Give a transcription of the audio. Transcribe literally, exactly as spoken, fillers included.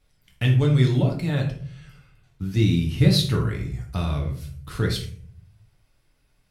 And when we look at the history of Christian